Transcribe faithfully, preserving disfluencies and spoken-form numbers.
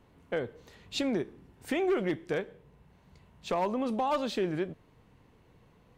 Evet. Şimdi finger grip'te çaldığımız bazı şeyleri